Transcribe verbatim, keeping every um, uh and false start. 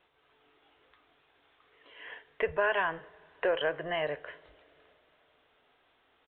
Ты баран, Тор Рагнарёк.